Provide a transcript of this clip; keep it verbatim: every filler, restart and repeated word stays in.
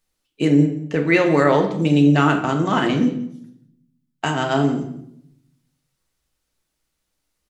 in the real world, meaning not online, um,